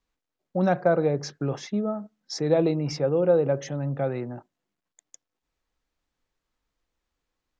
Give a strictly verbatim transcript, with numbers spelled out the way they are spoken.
Una carga explosiva será la iniciadora de la acción en cadena.